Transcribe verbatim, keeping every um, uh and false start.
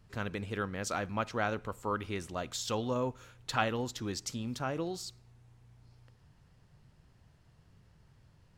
kind of been hit or miss. I've much rather preferred his like solo titles to his team titles.